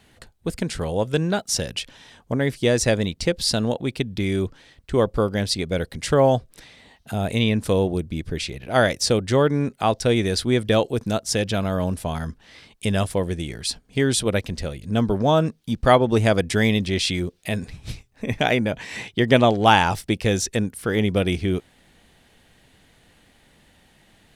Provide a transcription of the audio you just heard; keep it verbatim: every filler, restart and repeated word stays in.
with control of the nutsedge. Wondering if you guys have any tips on what we could do to our programs to get better control. Uh, any info would be appreciated. All right, so Jordan, I'll tell you this. We have dealt with nutsedge on our own farm enough over the years. Here's what I can tell you. Number one, you probably have a drainage issue, and I know you're going to laugh because, and for anybody who